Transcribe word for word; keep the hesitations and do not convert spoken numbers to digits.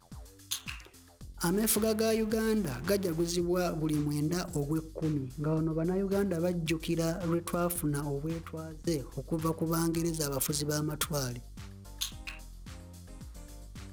Ameefuga ga Uganda gajaguzibwa buli mwenda ogw'ekkumi nga wano bannayuganda bajjukira lwe twafuna obwetwaze okuva ku Bangereza abafuzi b'amatwale.